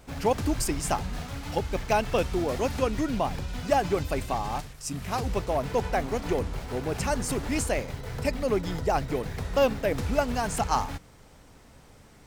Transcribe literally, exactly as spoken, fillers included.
ครบทุกสีสันพบกับการเปิดตัวรถยนต์รุ่นใหม่ยานยนต์ไฟฟ้าสินค้าอุปกรณ์ตกแต่งรถยนต์โปรโมชั่นสุดพิเศษเทคโนโลยียานยนต์เติมเต็มพลังงานสะอาด